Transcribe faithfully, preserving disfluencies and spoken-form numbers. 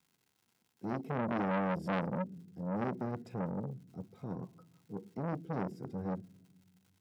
They can be a museum, a nearby town, a park, or any place that I have